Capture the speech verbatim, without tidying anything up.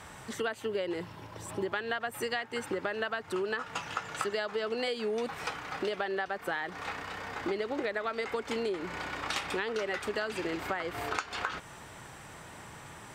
ihlukahlukene sinebantu labasikati sinebantu labaduna sikuyabuya kune youth nebantu labadzala mina kungena kwami ekotinini ngangena two thousand five